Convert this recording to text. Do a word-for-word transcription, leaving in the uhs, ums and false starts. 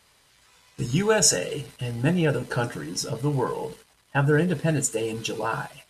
The U S A and many other countries of the world have their Independence Day in July.